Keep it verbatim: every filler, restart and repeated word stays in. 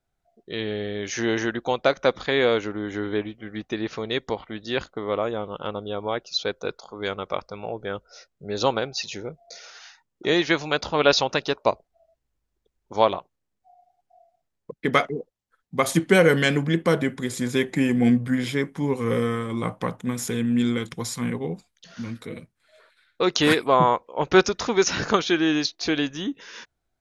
Et je, je lui contacte après, euh, je, lui- je vais lui, lui téléphoner pour lui dire que voilà, il y a un, un ami à moi qui souhaite euh, trouver un appartement ou bien une maison même, si tu veux. Et je vais vous mettre en relation, t'inquiète pas. Voilà. Ok, bah, bah super, mais n'oublie pas de préciser que mon budget pour euh, l'appartement, c'est mille trois cents euros. Donc, euh, Ok, ben, on peut te trouver ça comme je te l'ai je te l'ai dit.